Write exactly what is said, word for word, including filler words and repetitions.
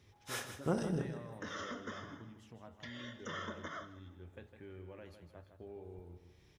C'est ça, Ouais, pareil, hein, entre la production rapide, euh, et puis le fait que voilà, ils sont pas trop